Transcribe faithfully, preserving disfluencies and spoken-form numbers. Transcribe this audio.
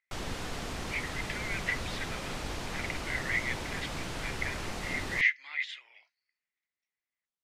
She returned from cinema after marrying in Lisbon a young Irish Mysore.